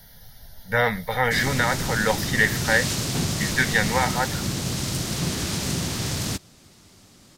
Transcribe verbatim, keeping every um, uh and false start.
D'un brun jaunâtre lorsqu'il est frais, il devient noirâtre